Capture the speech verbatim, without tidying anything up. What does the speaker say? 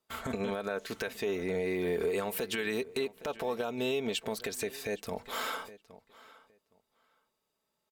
Voilà, tout à fait. Et, et en fait, je l'ai pas programmée, mais je pense qu'elle s'est faite en,